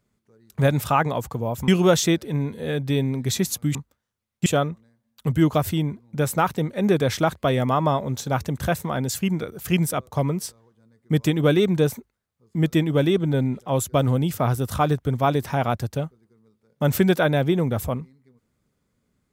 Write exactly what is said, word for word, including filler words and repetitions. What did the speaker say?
werden Fragen aufgeworfen. Hierüber steht in äh, den Geschichtsbüchern und Biografien, dass nach dem Ende der Schlacht bei Yamama und nach dem Treffen eines Frieden, Friedensabkommens mit den, Überlebenden, mit den Überlebenden aus Banu Hanifa Hazrat Khalid bin Walid heiratete. Man findet eine Erwähnung davon.